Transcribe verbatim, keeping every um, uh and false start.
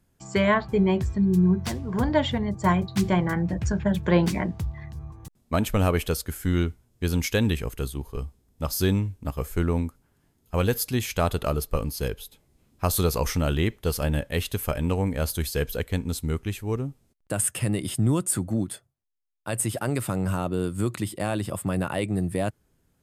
sehr, die nächsten Minuten wunderschöne Zeit miteinander zu verbringen. Manchmal habe ich das Gefühl, wir sind ständig auf der Suche. Nach Sinn, nach Erfüllung. Aber letztlich startet alles bei uns selbst. Hast du das auch schon erlebt, dass eine echte Veränderung erst durch Selbsterkenntnis möglich wurde? Das kenne ich nur zu gut. Als ich angefangen habe, wirklich ehrlich auf meine eigenen Werte